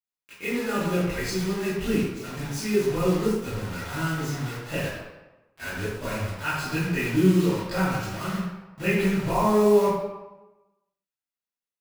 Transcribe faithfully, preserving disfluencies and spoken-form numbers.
in and out of their places when they please, and can see as well with them in their hands and their head. And if by an accident they lose or damage one, they can borrow or